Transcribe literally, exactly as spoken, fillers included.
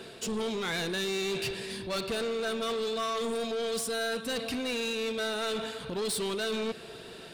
هم عليك وكلم الله موسى تكليما رسلا